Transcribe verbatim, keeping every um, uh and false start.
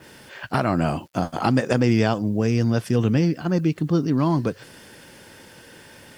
I don't know. Uh, I may, that may be out and way in left field, and maybe I may be completely wrong, but